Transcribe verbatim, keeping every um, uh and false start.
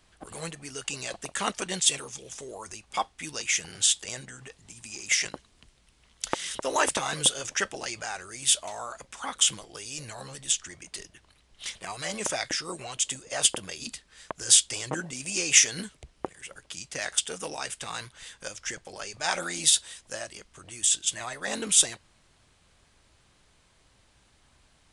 we're going to be looking at the confidence interval for the population standard deviation. The lifetimes of triple A batteries are approximately normally distributed. Now, a manufacturer wants to estimate the standard deviation, there's our key text, of the lifetime of triple A batteries that it produces. Now, a random sample